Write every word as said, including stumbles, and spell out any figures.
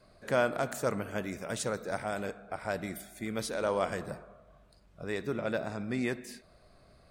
كان أكثر من حديث، عشرة أحاديث في مسألة واحدة، هذا يدل على أهمية